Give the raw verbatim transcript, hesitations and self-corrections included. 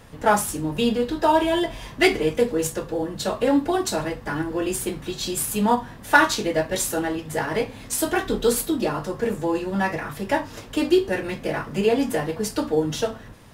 Nel prossimo video tutorial vedrete questo poncio. È un poncio a rettangoli semplicissimo, facile da personalizzare, soprattutto studiato per voi una grafica che vi permetterà di realizzare questo poncio